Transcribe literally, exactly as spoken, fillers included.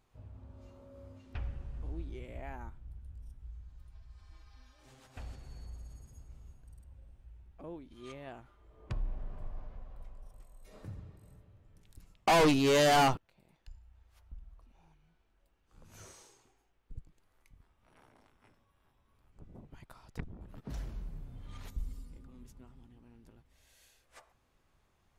Oh yeah. Oh yeah. Oh yeah. Okay. Come on. Oh my god. Oke, kalau bismillahirrahmanirrahim.